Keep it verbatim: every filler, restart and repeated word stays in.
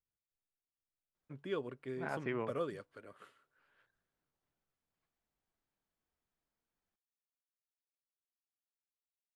Sentido, porque Ah, sí, son po. parodias, pero